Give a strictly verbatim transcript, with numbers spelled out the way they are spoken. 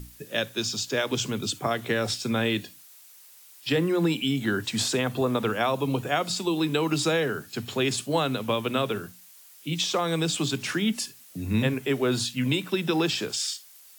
at this establishment, this podcast tonight, genuinely eager to sample another album with absolutely no desire to place one above another. Each song on this was a treat, mm-hmm. and it was uniquely delicious.